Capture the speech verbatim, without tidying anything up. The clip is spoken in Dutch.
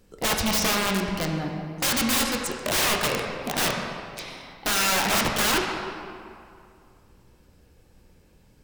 Het tenminste helemaal niet bekende. Oh, die boven het... Uh, Oké, okay. Ja. Uh,